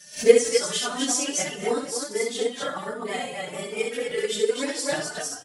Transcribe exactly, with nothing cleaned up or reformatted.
This is O'Shaughnessy at once mentioned our name and introduced the rest of us.